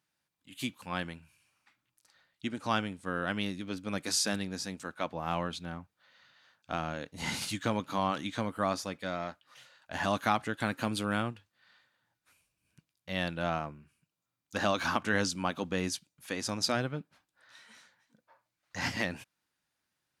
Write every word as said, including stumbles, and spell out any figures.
You keep climbing. You've been climbing for, I mean, it's been like ascending this thing for a couple of hours now. Uh, you come across, you come across like a, a helicopter kind of comes around, and um, the helicopter has Michael Bay's face on the side of it, and